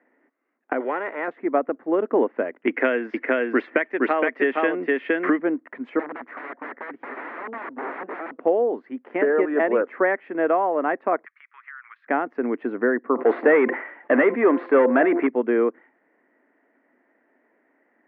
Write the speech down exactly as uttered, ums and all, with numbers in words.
I want to ask you about the political effect because because respected, respected politician, politician, proven conservative track record, polls. He can't Barely get any blip. traction at all. And I talk to people here in Wisconsin, which is a very purple state, and they view him still, many people do,